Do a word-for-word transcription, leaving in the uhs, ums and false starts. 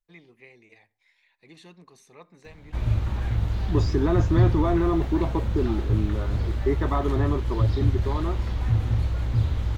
الغالي يعني. اجيب شويه مكسرات نزين بيهم ال- بص، اللي انا سمعته بقى ان انا المفروض احط ال- ال- الكيكه بعد ما نعمل الطبقتين بتوعنا.